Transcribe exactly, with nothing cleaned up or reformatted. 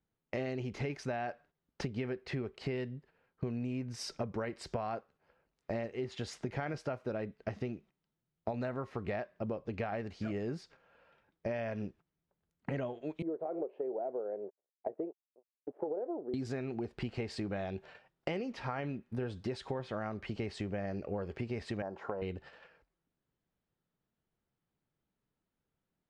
and he takes that to give it to a kid who needs a bright spot. And it's just the kind of stuff that I, I think I'll never forget about the guy that he yep. is. And, you know, you were talking about Shea Weber, and I think for whatever reason with P K Subban, anytime there's discourse around P K Subban or the P K Subban trade,